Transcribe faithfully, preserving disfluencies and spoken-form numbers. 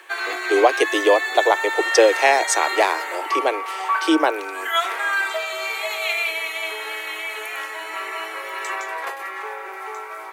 หรือว่าเกียรติยศหลักๆเนี่ยผมเจอแค่สามอย่างเนาะที่มันที่มัน